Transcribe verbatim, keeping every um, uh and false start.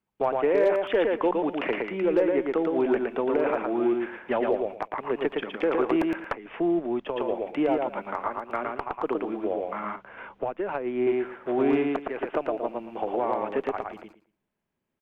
或者即係如果末期啲嘅咧，亦都會令到咧係會有黃疸嘅跡象，即係佢啲皮膚會再黃啲啊，同埋眼眼白嗰度會黃啊，或者係會食得冇咁好啊，或者大便。